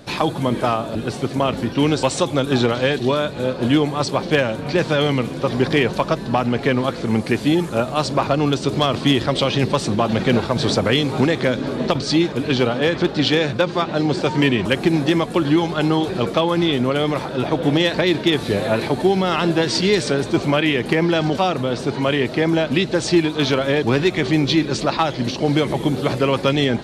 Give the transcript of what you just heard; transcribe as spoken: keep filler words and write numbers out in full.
الحوكمة نتاع الاستثمار في تونس بسطنا الإجراءات، واليوم أصبح فيها ثلاثة أوامر تطبيقية فقط بعد ما كانوا أكثر من ثلاثين. أصبح قانون الاستثمار فيه خمسة وعشرين فصل بعد ما كانوا خمسة وسبعين. هناك تبسيط الإجراءات في اتجاه دفع المستثمرين، لكن ديما قلت اليوم أنه القوانين والأوامر الحكومية غير كافية. الحكومة عندها سياسة استثمارية كاملة، مقاربة استثمارية كاملة لتسهيل الإجراءات، وهذيك في نجي الإصلاحات اللي باش تقوم بهم حكومة الوحدة الوطنية